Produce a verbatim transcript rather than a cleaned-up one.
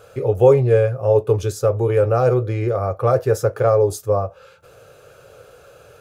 o vojne a o tom, že sa búria národy a klátia sa kráľovstva.